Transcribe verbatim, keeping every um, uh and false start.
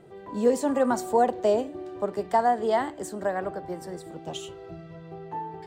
Y hoy sonrío más fuerte porque cada día es un regalo que pienso disfrutar.